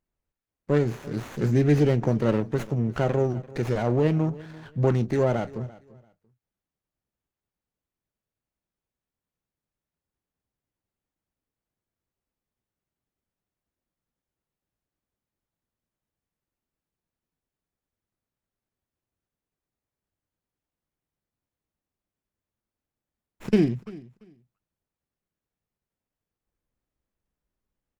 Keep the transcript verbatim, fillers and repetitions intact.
Pues es, es difícil encontrar pues como un carro que sea bueno, bonito y barato. Sí,